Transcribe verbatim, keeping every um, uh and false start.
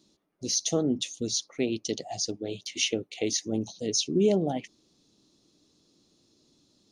The stunt was created as a way to showcase Winkler's real-life